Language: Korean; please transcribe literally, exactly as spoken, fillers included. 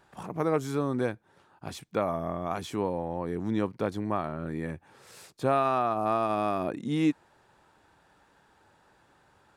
바로 받아갈 수 있었는데 아쉽다. 아쉬워. 예, 운이 없다 정말. 예. 자, 이